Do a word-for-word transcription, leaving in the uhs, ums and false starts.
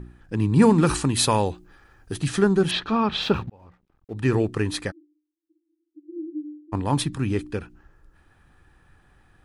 In die neonlig van die saal is die vlinder skaars sigbaar op die rolprenskerm. Van langs die projektor